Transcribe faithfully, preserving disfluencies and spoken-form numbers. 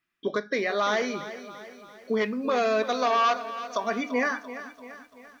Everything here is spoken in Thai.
ปกติอะไรกูเห็นมึงเหม่อตลอดสองอาทิตย์เนี้ย